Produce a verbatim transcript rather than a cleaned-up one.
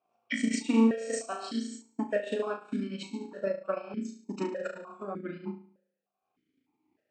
is extremely suspicious of visual information about brains and how they come from a brain.